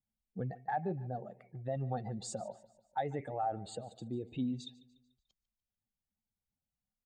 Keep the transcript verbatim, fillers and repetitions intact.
When Abimelech then went himself, Isaac allowed himself to be appeased.